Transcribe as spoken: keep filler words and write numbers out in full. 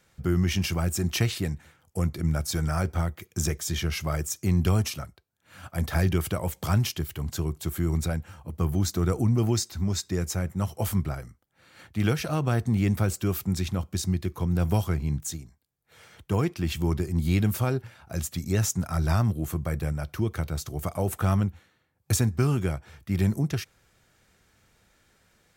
Böhmischen Schweiz in Tschechien und im Nationalpark Sächsischer Schweiz in Deutschland. Ein Teil dürfte auf Brandstiftung zurückzuführen sein, ob bewusst oder unbewusst, muss derzeit noch offen bleiben. Die Löscharbeiten jedenfalls dürften sich noch bis Mitte kommender Woche hinziehen. Deutlich wurde in jedem Fall, als die ersten Alarmrufe bei der Naturkatastrophe aufkamen, es sind Bürger, die den Unterschied